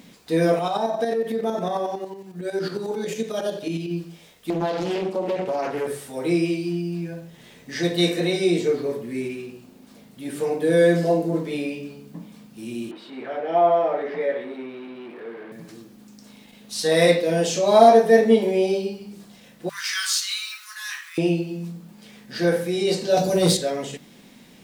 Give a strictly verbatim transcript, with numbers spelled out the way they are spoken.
Te rappelles-tu, maman, le jour où je suis parti, tu m'as dit qu'on n'est pas de folie. Je t'écris aujourd'hui, du fond de mon gourbi, ici en Algérie. C'est un soir vers minuit, pour chasser mon ennui, je fixe la connaissance